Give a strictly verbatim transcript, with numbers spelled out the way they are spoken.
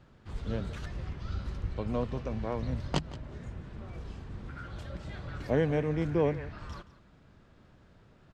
Ayan. Pag nautot ang baho nun. Ayun, meron din doon.